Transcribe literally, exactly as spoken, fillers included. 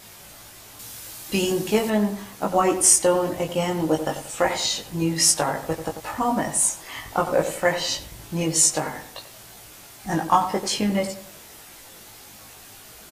Being given a white stone again with a fresh new start, with the promise of a fresh new start. An opportunity